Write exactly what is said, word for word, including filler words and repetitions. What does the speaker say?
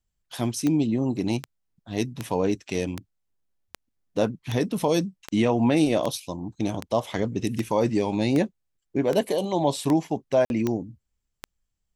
خمسين مليون جنيه هيدوا فوائد كام؟ ده هيدوا فوائد يومية أصلا، ممكن يحطها في حاجات بتدي فوائد يومية، ويبقى ده كأنه مصروفه بتاع اليوم.